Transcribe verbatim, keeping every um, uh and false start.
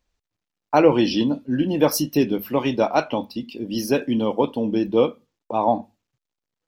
À l'origine, l'université de Florida Atlantic visait une retombée de par an.